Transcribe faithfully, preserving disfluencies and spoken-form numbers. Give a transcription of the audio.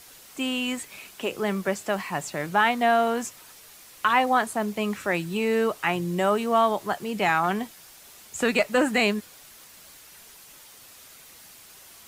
Caitlin Bristow has her vinos. I want something for you. I know you all won't let me down. So get those names.